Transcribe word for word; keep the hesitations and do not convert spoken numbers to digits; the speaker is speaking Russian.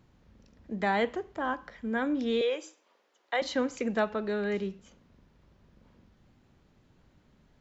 Да, это так. Нам есть о чем всегда поговорить.